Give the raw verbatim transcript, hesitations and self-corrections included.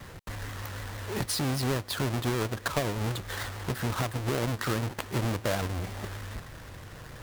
It's easier to endure the cold if you have a warm drink in the belly.